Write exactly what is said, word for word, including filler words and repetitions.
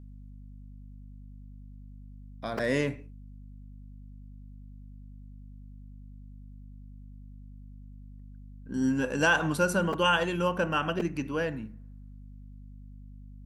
على ايه؟ ل- لا، مسلسل موضوع عائلي اللي هو كان مع ماجد الكدواني.